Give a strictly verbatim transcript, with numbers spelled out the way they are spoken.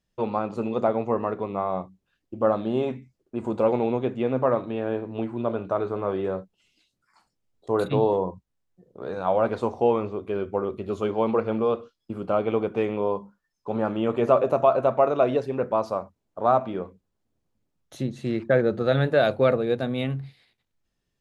más, entonces nunca te vas a conformar con nada. Y para mí, disfrutar con uno que tiene, para mí es muy fundamental eso en la vida. Sobre Sí, todo, eh, ahora que sos joven, so- que, por- que yo soy joven, por ejemplo, disfrutar de lo que tengo, con mi amigo, que esa, esta, pa- esta parte de la vida siempre pasa, rápido. sí, sí, exacto, totalmente de acuerdo. Yo también.